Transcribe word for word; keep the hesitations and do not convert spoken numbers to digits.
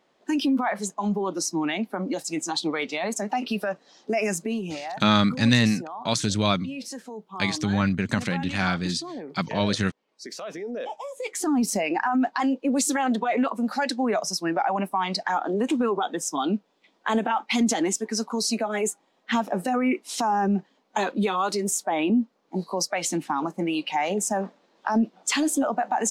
Thank you, Bright, for on board this morning from Yachting International Radio. So thank you for letting us be here. Um, and then also as well, I guess the one bit of comfort I did have is I've yeah. always heard of. It's exciting, isn't it? It is exciting. Um, and we're surrounded by a lot of incredible yachts this morning, but I want to find out a little bit about this one and about Pendennis, because of course you guys have a very firm uh, yard in Spain, and of course based in Falmouth in the U K. So um, tell us a little bit about this